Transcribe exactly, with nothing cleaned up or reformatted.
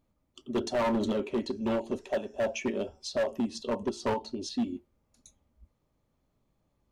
The town is located north of Kalipatria, southeast of the Salton Sea.